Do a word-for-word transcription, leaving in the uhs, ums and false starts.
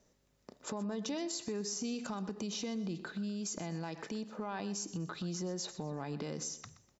For mergers, we'll see competition decrease and likely price increases for riders.